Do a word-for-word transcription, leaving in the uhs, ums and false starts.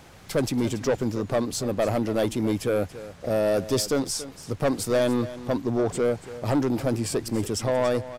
twenty metre drop into the pumps and about one hundred eighty metre uh, distance. The pumps then pump the water one hundred twenty-six metres high.